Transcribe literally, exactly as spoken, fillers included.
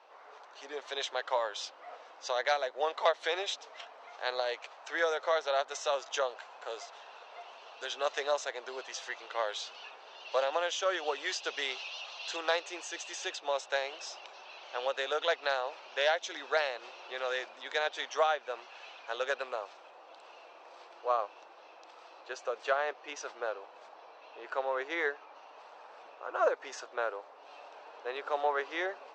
he didn't finish my cars. So I got like one car finished and like three other cars that I have to sell as junk because there's nothing else I can do with these freaking cars. But I'm going to show you what used to be two nineteen sixty-six Mustangs and what they look like now. They actually ran, you know, they, you can actually drive them, and look at them now. Wow, just a giant piece of metal. And you come over here, another piece of metal. Then you come over here,